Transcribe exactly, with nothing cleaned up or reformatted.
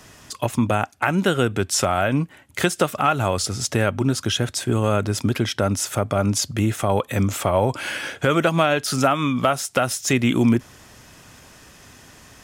Offenbar andere bezahlen. Christoph Ahlhaus, das ist der Bundesgeschäftsführer des Mittelstandsverbands B V M V. Hören wir doch mal zusammen, was das C D U mit